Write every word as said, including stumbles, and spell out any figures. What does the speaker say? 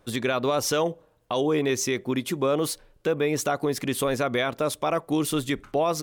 de graduação, a U N C Curitibanos também está com inscrições abertas para cursos de pós-graduação.